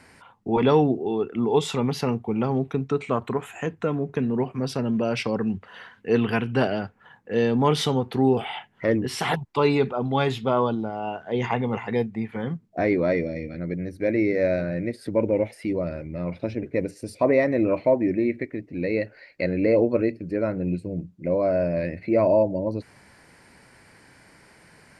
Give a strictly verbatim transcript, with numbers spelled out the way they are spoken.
ولو الأسرة مثلا كلها ممكن تطلع تروح في حتة، ممكن نروح مثلا بقى شرم، الغردقة، آه، مرسى مطروح، حلو. الساحل الطيب، أمواج بقى، ولا أي حاجة من الحاجات دي، فاهم؟ ايوه ايوه ايوه، انا بالنسبه لي آه، نفسي برضه اروح سيوه، ما رحتش قبل كده، بس اصحابي يعني اللي راحوا بيقولوا لي فكره اللي هي يعني اللي هي اوفر ريتد زياده عن اللزوم، اللي هو فيها اه مناظر